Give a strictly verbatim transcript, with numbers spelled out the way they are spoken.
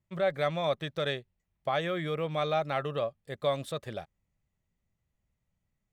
ପେମ୍ବ୍ରା ଗ୍ରାମ ଅତୀତରେ ପାୟୋୟୋରମାଲା ନାଡୁର ଏକ ଅଂଶ ଥିଲା ।